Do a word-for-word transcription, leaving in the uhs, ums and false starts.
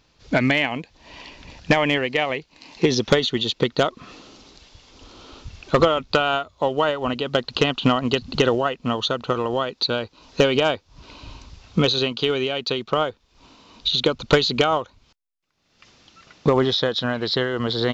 a mound, nowhere near a gully. Here's the piece we just picked up. I've got uh, I'll weigh it when I get back to camp tonight and get get a weight, and I'll subtotal a weight. So there we go. Missus N Q with the AT Pro. She's got the piece of gold. Well, we're just searching around this area with Missus N Q.